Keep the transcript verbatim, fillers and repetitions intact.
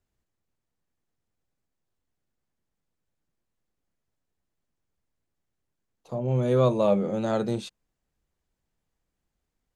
Tamam eyvallah abi. Önerdiğin şey.